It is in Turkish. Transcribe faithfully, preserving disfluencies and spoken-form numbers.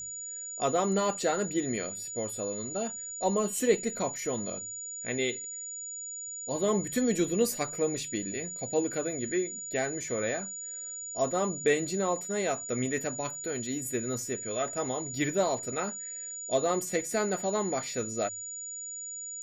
Adam ne yapacağını bilmiyor spor salonunda ama sürekli kapşonlu. Hani adam bütün vücudunu saklamış bildiğin. Kapalı kadın gibi gelmiş oraya. Adam bencin altına yattı. Millete baktı, önce izledi nasıl yapıyorlar. Tamam, girdi altına. Adam seksenle falan başladı zaten.